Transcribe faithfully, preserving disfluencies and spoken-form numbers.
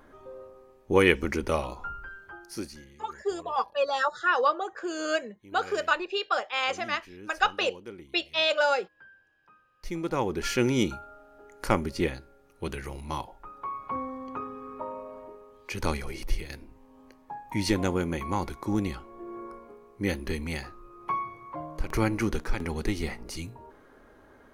我也不知道自己ก็คือบอกไปแล้วค่ะว่าเมื่อคืนเมื่อคืนตอนที่พี่เปิดแอร์ใช่ไหมมันก็ปิดปิดเองเลย听不到我的声音看不见我的容貌直到有一天遇见那位美貌的姑娘面对面她专注地看着我的眼睛